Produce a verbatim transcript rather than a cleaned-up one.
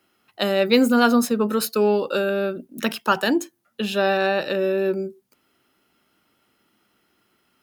E, więc znalazłam sobie po prostu e, taki patent, że... E,